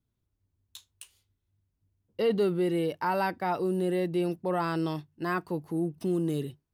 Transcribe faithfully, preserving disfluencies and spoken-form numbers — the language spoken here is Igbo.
edobere alaka unere dị mkpụrụ anọ n'akụkụ ukwu unere.